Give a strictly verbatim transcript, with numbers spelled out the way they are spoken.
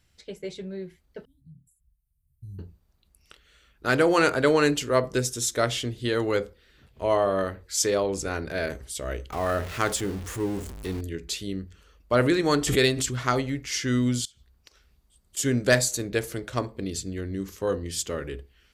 which case they should move departments. I don't want to. I don't want to interrupt this discussion here with our sales and uh, sorry, our how to improve in your team. But I really want to get into how you choose to invest in different companies in your new firm you started.